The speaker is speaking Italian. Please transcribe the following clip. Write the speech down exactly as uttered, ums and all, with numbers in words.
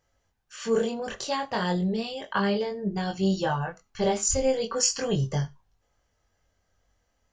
Fu rimorchiata al Mare Island Navy Yard per essere ricostruita.